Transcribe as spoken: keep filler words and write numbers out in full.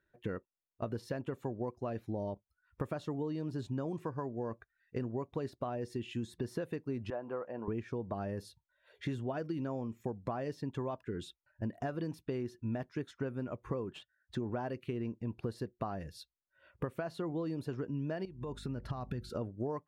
director of the Center for Work-Life Law. Professor Williams is known for her work in workplace bias issues, specifically gender and racial bias. She's widely known for Bias Interrupters, an evidence-based, metrics-driven approach to eradicating implicit bias. Professor Williams has written many books on the topics of work